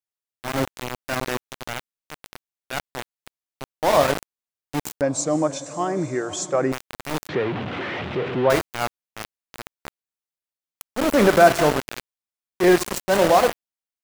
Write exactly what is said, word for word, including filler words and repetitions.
But we spend so much time here studying shape right now. The other thing that bad children is to spend a lot of